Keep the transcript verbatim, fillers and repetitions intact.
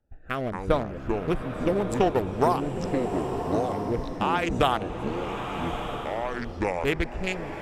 How I'm done. Listen, someone stole the rock with eyes on it. They became